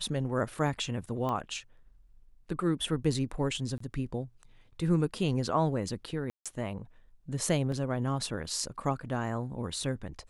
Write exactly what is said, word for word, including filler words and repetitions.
craftsmen were a fraction of the watch. The groups were busy portions of the people, to whom a king is always a curious thing, the same as a rhinoceros, a crocodile, or a serpent.